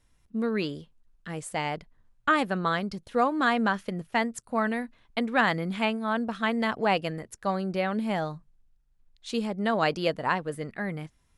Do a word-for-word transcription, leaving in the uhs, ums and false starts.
"Marie," I said, "I've a mind to throw my muff in the fence corner and run and hang on behind that wagon that's going downhill." She had no idea that I was in earnest.